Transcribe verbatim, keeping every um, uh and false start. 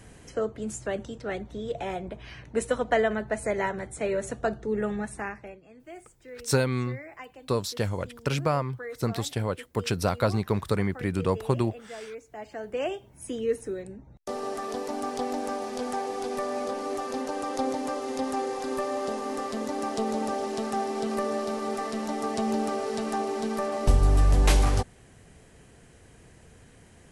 Philippines twenty twenty, and gusto ko pala magpasalamat sa iyo sa pagtulong mo sa akin. Chcem to vzťahovať k tržbám, chcem to vzťahovať k počet zákazníkom, ktorí mi prídu do obchodu. See you soon.